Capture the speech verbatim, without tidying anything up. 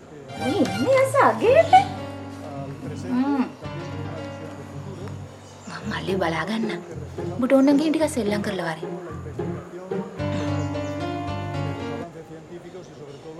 Ini ya සගේට. මම මල්ලි බලා ගන්න. ඔබට ඕන නම් ගිහින් ටිකක් සෙල්ලම් කරලා වරේ.